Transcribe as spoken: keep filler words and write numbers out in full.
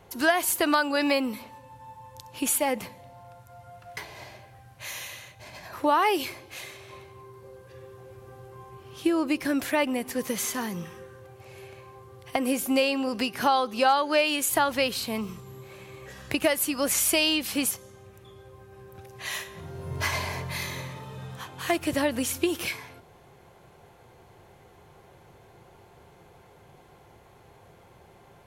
Blessed among women, he said. Why? You will become pregnant with a son, and his name will be called Yahweh is Salvation, because he will save his... I could hardly speak.